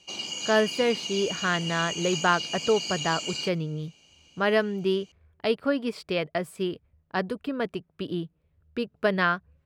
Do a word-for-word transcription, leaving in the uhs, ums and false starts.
ꯀꯜꯆꯔꯁꯤ ꯍꯥꯟꯅ ꯂꯩꯕꯥꯛ ꯑꯇꯣꯞꯄꯗ ꯎꯠꯆꯅꯤꯡꯢ, ꯃꯔꯝꯗꯤ ꯑꯩꯈꯣꯏꯒꯤ ꯁ꯭ꯇꯦꯠ ꯑꯁꯤ ꯑꯗꯨꯛꯀꯤ ꯃꯇꯤꯛ ꯄꯤꯛꯏ, ꯄꯤꯛꯄꯅ